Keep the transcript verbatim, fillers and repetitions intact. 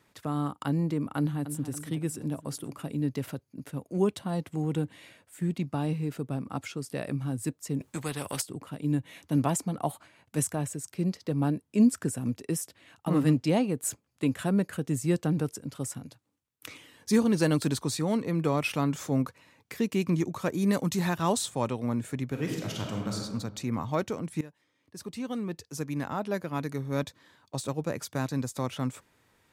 war an dem Anheizen des Krieges in der Ostukraine, der ver- verurteilt wurde für die Beihilfe beim Abschuss der M H siebzehn über der Ostukraine, dann weiß man auch, wes Geistes Kind der Mann insgesamt ist. Aber mhm. wenn der jetzt den Kreml kritisiert, dann wird es interessant. Sie hören die Sendung zur Diskussion im Deutschlandfunk. Krieg gegen die Ukraine und die Herausforderungen für die Berichterstattung, das ist unser Thema heute. Und wir diskutieren mit Sabine Adler, gerade gehört, Osteuropa-Expertin des Deutschlandfunks.